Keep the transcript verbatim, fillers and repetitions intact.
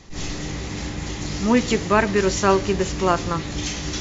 мультик барби русалки бесплатно